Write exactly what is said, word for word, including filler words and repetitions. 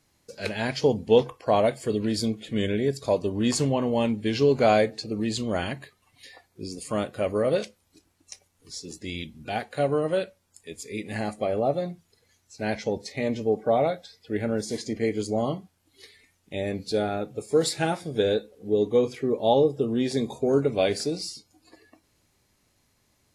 an actual book product for the Reason community. It's called the Reason one oh one Visual Guide to the Reason Rack. This is the front cover of it. This is the back cover of it. It's eight and a half by eleven. It's an actual tangible product, three hundred sixty pages long. And uh, the first half of it will go through all of the Reason core devices